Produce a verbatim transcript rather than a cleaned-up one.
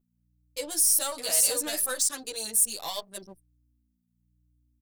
It was so it good. Was so it was good. my first time getting to see all of them perform.